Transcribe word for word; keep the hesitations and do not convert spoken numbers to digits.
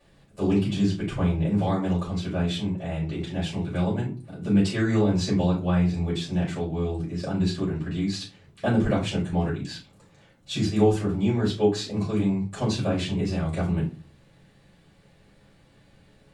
the linkages between environmental conservation and international development, the material and symbolic ways in which the natural world is understood and produced, and the production of commodities. She's the author of numerous books, including Conservation is Our Government.